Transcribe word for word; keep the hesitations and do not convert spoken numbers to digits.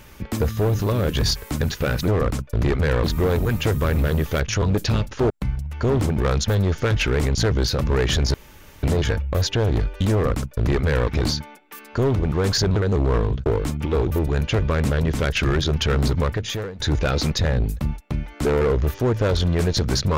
the fourth largest and fastest in the Americas growing wind turbine manufacturer in the top four. Goldwind runs manufacturing and service operations in Asia, Australia, Europe, and the Americas. Goldwind ranks number in the world for global wind turbine manufacturers in terms of market share in two thousand ten. There are over four thousand units of this model.